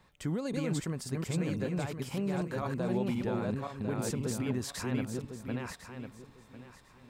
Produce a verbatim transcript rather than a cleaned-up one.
To really be instruments of the kingdom, that thy kingdom come, thy will be done, wouldn't simply be this kind of finesse.